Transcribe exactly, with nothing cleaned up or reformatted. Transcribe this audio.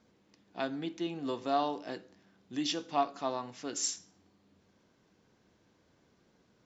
I'm meeting Lovell at Leisure Park Kallang first